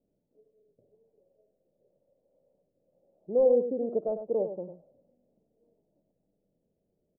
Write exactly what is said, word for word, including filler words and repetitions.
Новый фильм «Катастрофа».